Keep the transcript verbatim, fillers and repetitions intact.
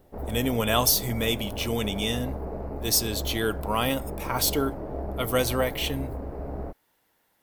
and anyone else who may be joining in. This is Jared Bryant, the pastor of Resurrection.